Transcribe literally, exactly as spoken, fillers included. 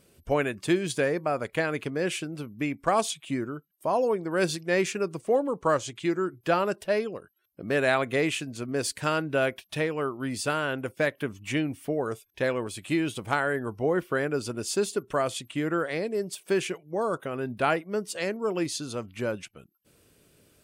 Appointed Tuesday by the County Commission to be prosecutor following the resignation of the former prosecutor, Donna Taylor. Amid allegations of misconduct, Taylor resigned effective June fourth. Taylor was accused of hiring her boyfriend as an assistant prosecutor and insufficient work on indictments and releases of judgment.